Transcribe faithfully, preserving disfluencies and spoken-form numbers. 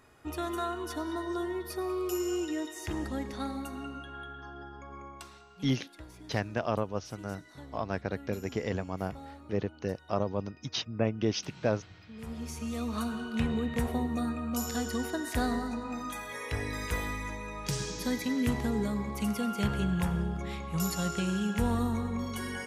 在眼沉默里终于一声慨叹. İlk kendi arabasını ana karakterdeki elemana verip de arabanın içinden geçtikten